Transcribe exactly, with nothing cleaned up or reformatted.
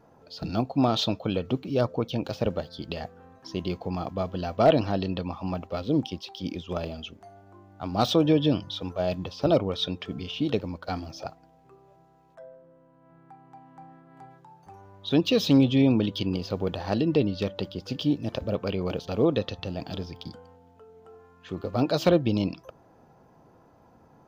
sannan kuma sun kulle duk iyakokin ƙasar baki ɗaya, sai dai kuma babu labarin halin da Muhammad Bazoum ke ciki zuwa yanzu. Amma sojojin sun bayar da sanarwar sun tuɓe shi daga mukaminsa. Sun ce sun yi juyin mulkin ne saboda halin da Nijar take ciki na taɓarɓarewar tsaro da tattalin arziki. Shugaban ƙasar Benin